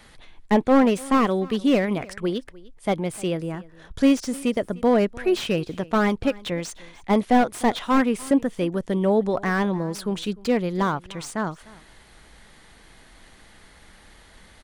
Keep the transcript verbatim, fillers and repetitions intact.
"And Thorny's saddle will be here next week," said Miss Celia, pleased to see that the boy appreciated the fine pictures and felt such hearty sympathy with the noble animals whom she dearly loved herself.